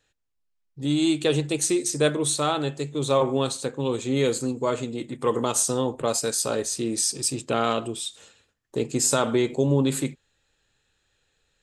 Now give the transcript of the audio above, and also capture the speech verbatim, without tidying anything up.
de que a gente tem que se, se debruçar, né? Tem que usar algumas tecnologias, linguagem de, de programação para acessar esses, esses dados, tem que saber como unificar